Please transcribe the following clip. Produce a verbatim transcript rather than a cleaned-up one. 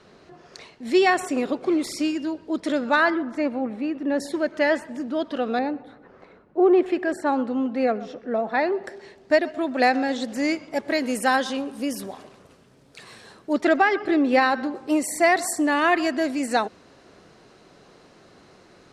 Via assim reconhecido o trabalho desenvolvido na sua tese de doutoramento, Unificação de modelos Lourenc para problemas de aprendizagem visual. O trabalho premiado insere-se na área da visão,